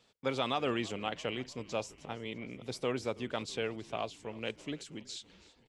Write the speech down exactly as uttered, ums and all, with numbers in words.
there's another reason, actually. It's not just, I mean, the stories that you can share with us from Netflix, which